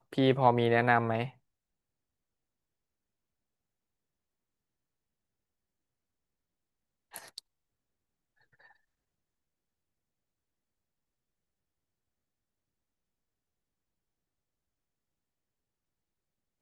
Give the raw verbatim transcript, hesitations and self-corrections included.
พี่พอมีแนะนำไหม